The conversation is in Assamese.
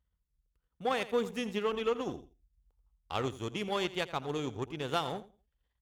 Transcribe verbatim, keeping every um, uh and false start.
মই একৈশ দিন জিৰণি ল'লো, আৰু যদি মই এতিয়া কামলৈ উভতি নাযাওঁ